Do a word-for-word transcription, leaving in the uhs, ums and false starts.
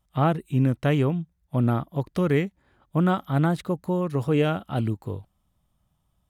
ᱟᱨ ᱤᱱᱟᱹ ᱛᱟᱭᱚᱢ ᱚᱱᱟ ᱚᱠᱛᱚ ᱨᱮ ᱚᱱᱟ ᱟᱱᱟᱡ ᱠᱚᱠᱚ ᱨᱚᱦᱚᱭᱟ ᱟᱹᱞᱩ ᱠᱚ᱾